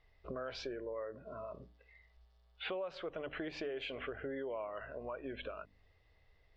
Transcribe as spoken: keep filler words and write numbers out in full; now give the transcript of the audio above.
mercy, Lord. Um, fill us with an appreciation for who you are and what you've done.